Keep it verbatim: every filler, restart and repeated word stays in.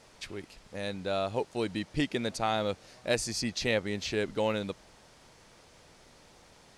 each week, and uh, hopefully be peaking the time of S E C championship going into the